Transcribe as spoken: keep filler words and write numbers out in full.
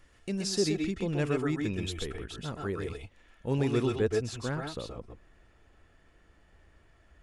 In the city, people never read the newspapers, not really. Only little bits and scraps of them.